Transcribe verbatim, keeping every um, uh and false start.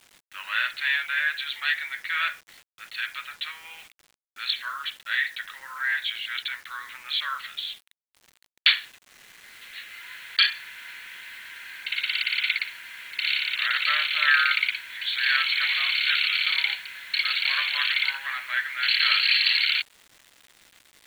The left-hand edge is making the cut. The tip of the tool, this first eighth to quarter inch is just improving the surface. Right about there, you see how it's coming off the tip of the tool? That's what I'm looking for when I'm making that cut.